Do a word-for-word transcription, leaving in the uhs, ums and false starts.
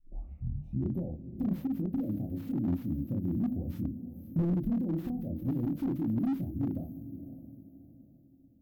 结构对需求变化的适应性和灵活性，能推动发展成为最具影响力的